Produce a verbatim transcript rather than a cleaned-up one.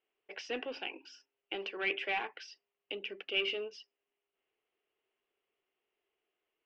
simple things and to write tracks, interpretations,